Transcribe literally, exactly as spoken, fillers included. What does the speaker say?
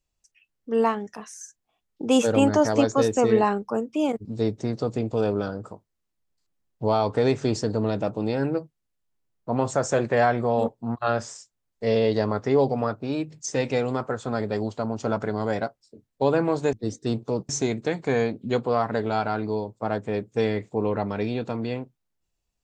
blancas. pero me Distintos acabas de tipos de decir blanco, ¿entiendes? distinto tipo de blanco. Wow, qué difícil tú me la estás poniendo. Vamos a hacerte algo más eh, llamativo, como a ti sé que eres una persona que te gusta mucho la primavera. Podemos de- distinto decirte que yo puedo arreglar algo para que te color amarillo también.